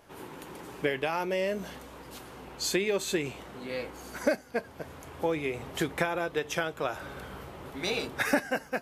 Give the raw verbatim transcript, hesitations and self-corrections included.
¿Verdad, man? ¿Sí o sí? Yes. Oye, tu cara de chancla. Me?